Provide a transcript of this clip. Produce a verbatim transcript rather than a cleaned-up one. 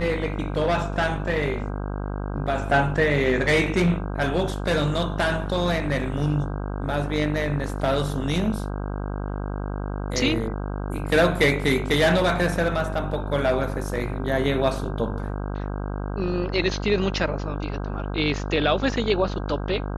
eh, le quitó bastante, bastante rating al box, pero no tanto en el mundo, más bien en Estados Unidos. Sí. Eh, y creo que, que, que ya no va a crecer más tampoco la U F C, ya llegó a su tope. Mm, en eso tienes mucha razón, fíjate, Mar. Este, la U F C llegó a su tope